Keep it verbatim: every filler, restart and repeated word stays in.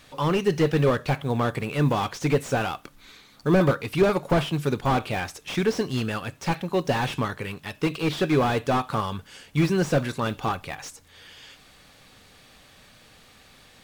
I'll need to dip into our technical marketing inbox to get set up. Remember, if you have a question for the podcast, shoot us an email at technical dash marketing at think h w i dot com using the subject line podcast.